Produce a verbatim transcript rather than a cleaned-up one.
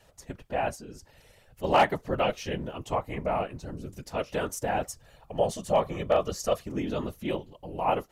tipped passes. The lack of production I'm talking about in terms of the touchdown stats. I'm also talking about the stuff he leaves on the field. A lot of